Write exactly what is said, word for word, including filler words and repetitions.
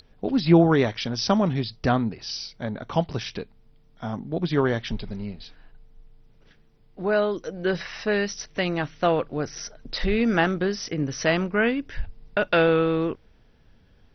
What was your reaction as someone who's done this and accomplished it? Um, what was your reaction to the news? Well, the first thing I thought was two members in the same group. Uh-oh.